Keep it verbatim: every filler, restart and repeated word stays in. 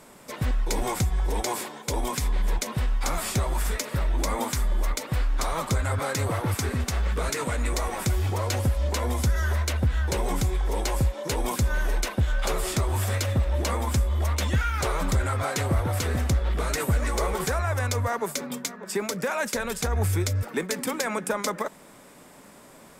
Werewolf, werewolf, werewolf. Half werewolf, werewolf. How can I body werewolf? Body when you werewolf, werewolf, werewolf. Werewolf, werewolf, werewolf. Half werewolf, werewolf. How can I body werewolf? Body when you werewolf. Tell her no werewolf. Chimudala chano chabufi. Limbi tule mutamba pa.